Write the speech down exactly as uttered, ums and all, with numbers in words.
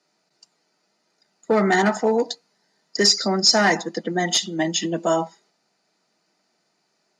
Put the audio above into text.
For a manifold, this coincides with the dimension mentioned above.